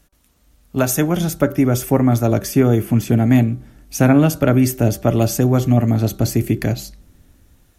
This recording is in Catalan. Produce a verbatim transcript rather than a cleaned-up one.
Les seues respectives formes d'elecció i funcionament seran les previstes per les seues normes específiques.